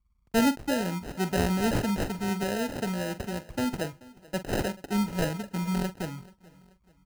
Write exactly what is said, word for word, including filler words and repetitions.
In appearance, the dimensions should be very similar to a printed, except in head and nippon.